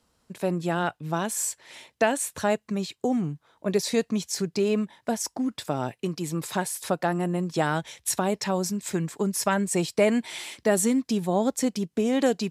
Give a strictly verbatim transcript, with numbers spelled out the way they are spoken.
Und wenn ja, was? Das treibt mich um und es führt mich zu dem, was gut war in diesem fast vergangenen Jahr zweitausendfünfundzwanzig. Denn da sind die Worte, die Bilder, die